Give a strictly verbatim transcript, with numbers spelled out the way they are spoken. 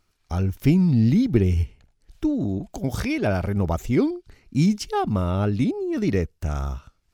Al fin libre. Tú congela la renovación y llama a línea directa.